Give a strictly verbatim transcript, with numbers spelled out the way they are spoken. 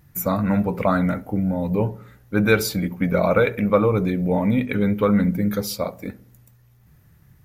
non potrà in alcun modo vedersi liquidare il valore dei buoni eventualmente incassati.